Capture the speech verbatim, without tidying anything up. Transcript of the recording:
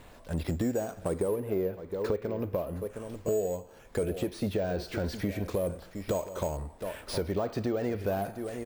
And you can do that by going here, clicking on the button, or go to gypsy jazz transfusion club dot com. So if you'd like to do any of that,